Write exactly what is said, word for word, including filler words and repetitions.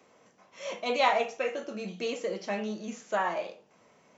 and they are expected to be based at the Changi East side